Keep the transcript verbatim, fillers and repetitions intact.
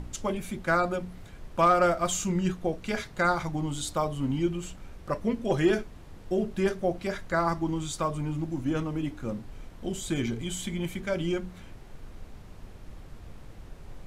desqualificada para assumir qualquer cargo nos Estados Unidos, para concorrer ou ter qualquer cargo nos Estados Unidos no governo americano. Ou seja, isso significaria